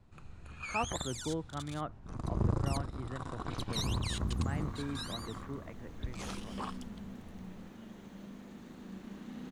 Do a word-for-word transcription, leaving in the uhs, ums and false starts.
Half of the gold coming out of the ground isn't profitable. You mine based on the true exact rate of profit.